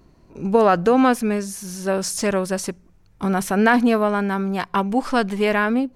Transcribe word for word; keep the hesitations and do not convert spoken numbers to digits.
Bola doma, sme s, s dcerou zase, ona sa nahnevala na mňa a buchla dverami